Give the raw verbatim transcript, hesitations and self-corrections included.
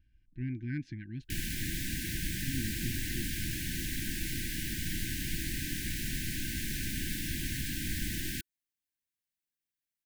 Brian glancing at Rusty.